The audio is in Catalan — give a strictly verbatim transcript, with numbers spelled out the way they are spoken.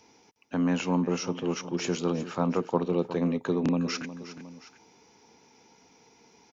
A més, l'ombra sota les cuixes de l'infant recorda la tècnica d'un manuscrit.